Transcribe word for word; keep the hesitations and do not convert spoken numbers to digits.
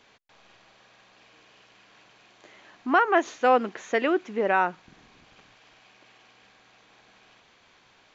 mama songz салют вера